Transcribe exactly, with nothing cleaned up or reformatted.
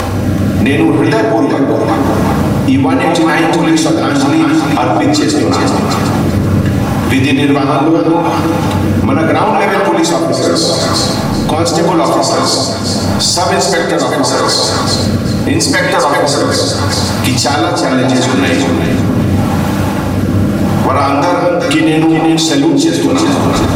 నేను హృదయపూర్వకంగా ఇవన్నిటి నాయకులకు శ్రద్ధాంజలి అర్పించేస్తున్నాను. విధి నిర్వహణలో మన ground level police officers, constable officers, sub inspector officers, inspector officers కి చాలా ఛాలెంజెస్ ఉన్నాయి. వారందరికీ నేను సెల్యూట్ చేస్తున్నాను.